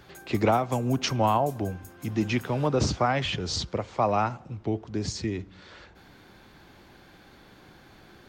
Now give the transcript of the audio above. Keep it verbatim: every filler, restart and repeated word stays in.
que grava um último álbum e dedica uma das faixas para falar um pouco desse